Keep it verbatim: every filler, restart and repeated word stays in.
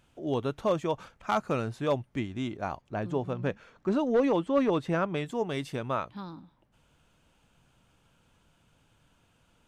我的特休它可能是用比例来来做分配，嗯、可是我有做有钱啊，没做没钱嘛。嗯